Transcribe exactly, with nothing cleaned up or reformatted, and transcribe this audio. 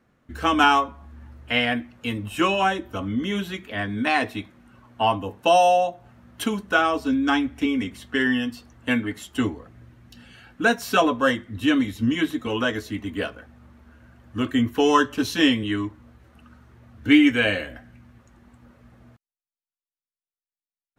come out and enjoy the music and magic on the Fall two thousand nineteen Experience Hendrix Tour. Let's celebrate Jimmy's musical legacy together. Looking forward to seeing you. Be there.